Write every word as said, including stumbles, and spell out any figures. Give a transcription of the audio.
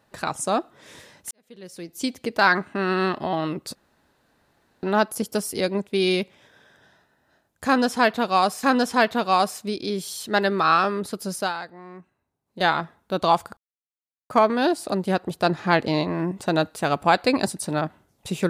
krasser. Sehr viele Suizidgedanken und dann hat sich das irgendwie, kam das halt heraus, kam das halt heraus, wie ich meine Mom sozusagen, ja, da drauf gekommen ist und die hat mich dann halt in zu einer Therapeutin, also zu einer Psychologin